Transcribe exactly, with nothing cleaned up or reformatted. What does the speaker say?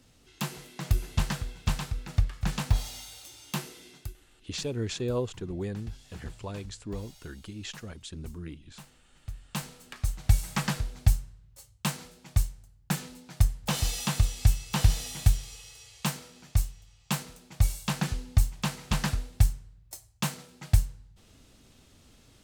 He set her sails to the wind, and her flags threw out their gay stripes in the breeze.